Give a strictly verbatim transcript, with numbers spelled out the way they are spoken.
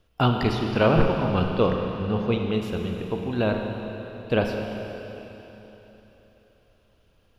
Aunque su trabajo como actor no fue inmensamente popular, tras